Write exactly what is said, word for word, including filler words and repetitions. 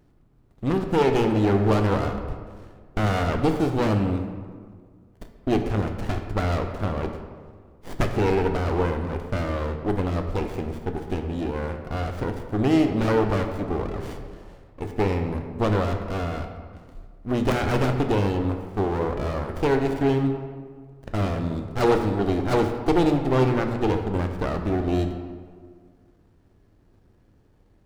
You stayed in your runner-up. Uh, this is one we had kind of talked about, kind of like speculated about when it fell within our placings for this game of the year. Uh, so for me, no Bucks Jaguars. It's been runner-up. Uh, we got, I got the game for our charity stream. Um, I wasn't really, I was debating whether or not to get it for the next uh, beer league.